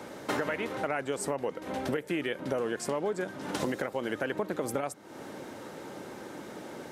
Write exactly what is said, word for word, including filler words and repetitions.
Говорит Радио Свобода. В эфире «Дороги к свободе». У микрофона Виталий Портников. Здравствуйте.